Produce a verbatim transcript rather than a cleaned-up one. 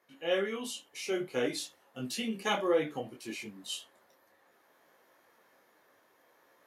Aerials, Showcase and Team Cabaret competitions.